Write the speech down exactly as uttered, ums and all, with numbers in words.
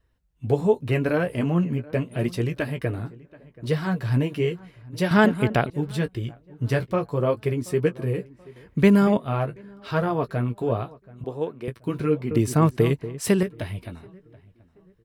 ᱵᱚᱦᱚᱜ ᱜᱮᱸᱫᱽᱨᱟ ᱮᱢᱚᱱ ᱢᱤᱫᱴᱟᱝ ᱟᱹᱨᱤᱪᱟᱹᱞᱤ ᱛᱟᱦᱮᱸ ᱠᱟᱱᱟ ᱡᱟᱦᱟᱸ ᱜᱷᱟᱱᱮ ᱜᱮ ᱡᱟᱦᱟᱱ ᱮᱴᱟᱜ ᱩᱯᱚᱡᱟᱹᱛᱤ ᱡᱟᱨᱯᱟ ᱠᱚᱨᱟᱣ ᱠᱤᱨᱤᱧᱥᱮᱵᱮᱫ ᱨᱮ ᱵᱮᱱᱟᱣ ᱟᱨ ᱦᱟᱨᱟᱣᱟᱠᱟᱱ ᱠᱚᱣᱟᱜ ᱵᱚᱦᱚᱜ ᱜᱮᱫ ᱠᱩᱴᱨᱟᱹ ᱜᱤᱰᱤ ᱥᱟᱣᱛᱮ ᱥᱮᱞᱮᱫ ᱛᱟᱦᱮᱸ ᱠᱟᱱᱟ ᱾